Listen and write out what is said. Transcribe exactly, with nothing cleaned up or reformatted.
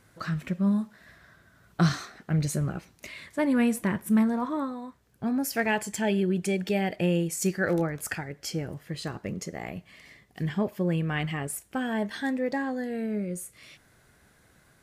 comfortable. Oh, I'm just in love. So anyways, that's my little haul. Almost forgot to tell you, we did get a secret rewards card too for shopping today. And hopefully mine has five hundred dollars.